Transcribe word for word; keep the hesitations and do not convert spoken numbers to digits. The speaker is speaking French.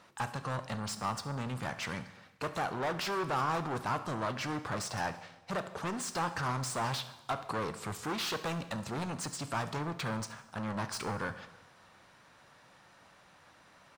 ethical, and responsible manufacturing. Get that luxury vibe without the luxury price tag. Hit up quince.com slash upgrade for free shipping and three sixty-five day returns on your next order.